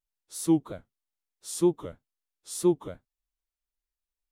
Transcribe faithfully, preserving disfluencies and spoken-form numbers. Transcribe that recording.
Сука. Сука. Сука.